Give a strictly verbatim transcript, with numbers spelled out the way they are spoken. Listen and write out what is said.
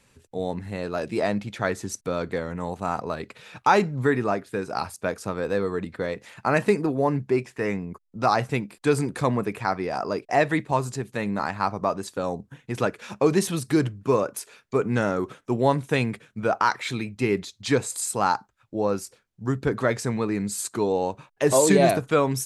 Orm here, like the end he tries his burger and all that. Like, I really liked those aspects of it. They were really great. And I think the one big thing that I think doesn't come with a caveat, like every positive thing that I have about this film is like, oh, this was good, but but no, the one thing that actually did just slap was Rupert Gregson Williams' score. As oh, soon yeah. as the film